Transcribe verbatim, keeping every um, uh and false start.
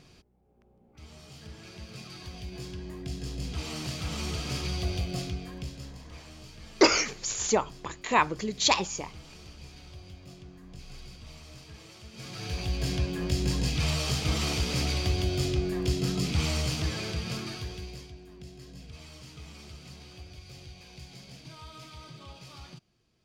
Все, пока, выключайся.